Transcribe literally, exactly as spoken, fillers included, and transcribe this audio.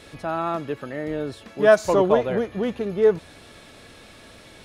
Time, different areas. What's yes, so we, we, we can give